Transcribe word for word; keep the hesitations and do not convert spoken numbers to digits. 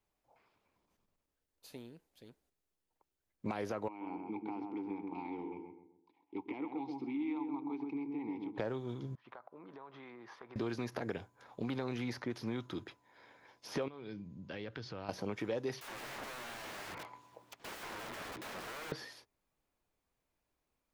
Sim, sim. Mas agora, no caso, por exemplo, ah, eu, eu quero construir alguma coisa aqui na internet. Eu quero ficar com um milhão de seguidores no Instagram, um milhão de inscritos no YouTube. Se eu não, daí a pessoa, ah, se eu não tiver desse...